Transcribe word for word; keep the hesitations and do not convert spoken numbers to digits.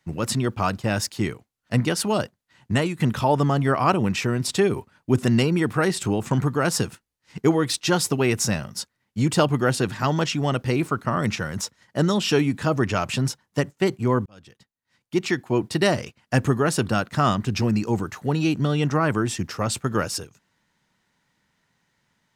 what's in your podcast queue. And guess what? Now you can call them on your auto insurance too with the Name Your Price tool from Progressive. It works just the way it sounds. You tell Progressive how much you want to pay for car insurance, and they'll show you coverage options that fit your budget. Get your quote today at Progressive dot com to join the over twenty-eight million drivers who trust Progressive.